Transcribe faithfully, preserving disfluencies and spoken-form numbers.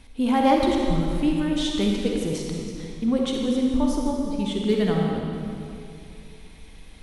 He had entered upon a feverish state of existence in which it was impossible that he should live in Ireland.